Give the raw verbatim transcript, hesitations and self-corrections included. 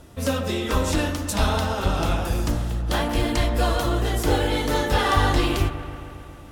Of the ocean tide, like an echo that's heard in the valley.